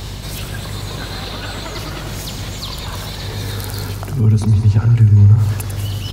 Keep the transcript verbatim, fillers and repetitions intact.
Du würdest mich nicht anlügen, oder?